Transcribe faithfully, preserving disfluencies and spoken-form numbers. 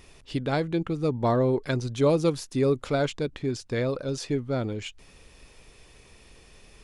He dived into the burrow, and the jaws of steel clashed at his tail as he vanished.